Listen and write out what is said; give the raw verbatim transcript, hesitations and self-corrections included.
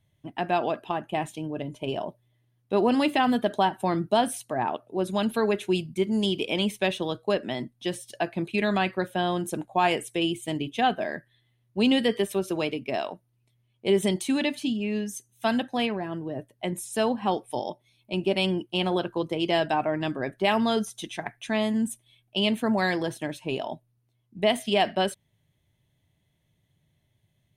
about what podcasting would entail. But when we found that the platform Buzzsprout was one for which we didn't need any special equipment, just a computer microphone, some quiet space, and each other, we knew that this was the way to go. It is intuitive to use, fun to play around with, and so helpful in getting analytical data about our number of downloads to track trends and from where our listeners hail. Best yet, Buzz